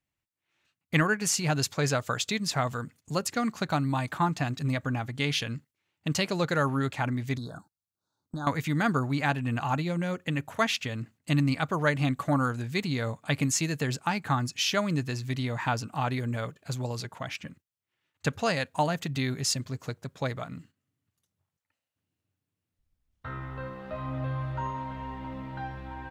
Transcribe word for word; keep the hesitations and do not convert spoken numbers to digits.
In order to see how this plays out for our students, however, let's go and click on My Content in the upper navigation and take a look at our Roo Academy video. Now, if you remember, we added an audio note and a question, and in the upper right-hand corner of the video, I can see that there's icons showing that this video has an audio note as well as a question. To play it, all I have to do is simply click the play button.